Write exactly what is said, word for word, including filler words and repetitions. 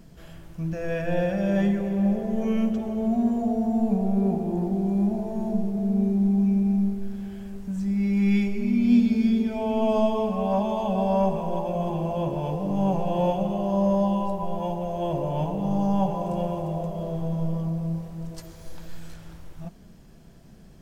Deum tuum, Sion,